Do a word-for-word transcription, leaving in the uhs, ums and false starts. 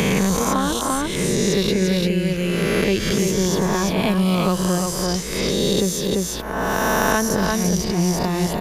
Such a really, really great piece and vocalist. Just, just fun, fun to use that.